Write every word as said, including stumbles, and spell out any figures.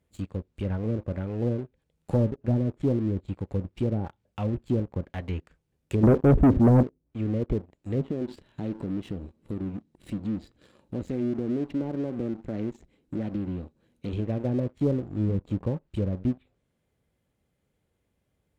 chiko piero ang'wen kod ang'wen kod gana achiel mia ochiko kod piero auchiel kod adek. Kendo ofis mar United Nations High Commission for Refugees oseyudo mich mar Nobel Prize nyadiriyo e higa gana achiel mia ochiko piero abich